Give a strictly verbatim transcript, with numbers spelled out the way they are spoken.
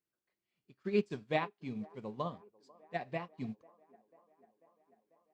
It creates a vacuum for the lungs. That vacuum